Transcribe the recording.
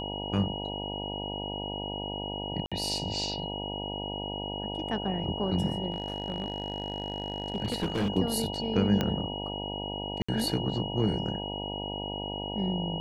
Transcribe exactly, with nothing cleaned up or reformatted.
バンコ エルシーシー。秋田から行こうとすると、秋田から行こうとするとダメだな。結局そういうことっぽいよね。うん。